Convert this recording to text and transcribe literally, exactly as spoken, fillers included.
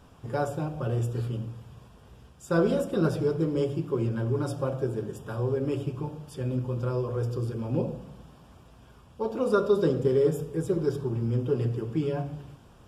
casa para este fin. ¿Sabías que en la Ciudad de México y en algunas partes del Estado de México se han encontrado restos de mamut? Otros datos de interés es el descubrimiento en Etiopía